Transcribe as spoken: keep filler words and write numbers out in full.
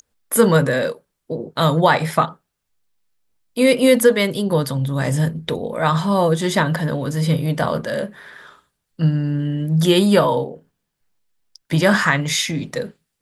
这么的呃外放。因为因为这边英国种族还是很多，然后就像可能我之前遇到的，嗯，也有比较含蓄的，